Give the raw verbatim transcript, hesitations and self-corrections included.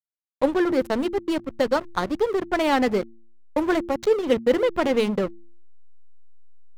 உங்களுடைய சமீபத்திய புத்தகம் அதிகம் விற்பனையானது. உங்களை பற்றி நீங்கள் பெருமைப்பட வேண்டும்.